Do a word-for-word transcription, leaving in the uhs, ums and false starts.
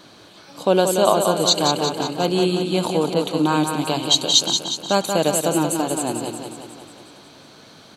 خلاصه آزادش کرده بودن ولی یه خورده تو مرز نگهش داشتن. بعد فرستادن سر زندان.